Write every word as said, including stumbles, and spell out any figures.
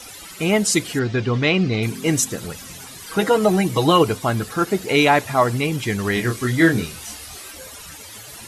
and secure the domain name instantly. Click on the link below to find the perfect A I-powered name generator for your needs.